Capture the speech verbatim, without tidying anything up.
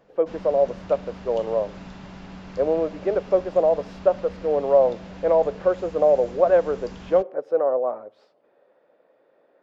focus on all the stuff that's going wrong. And when we begin to focus on all the stuff that's going wrong, and all the curses and all the whatever, the junk that's in our lives,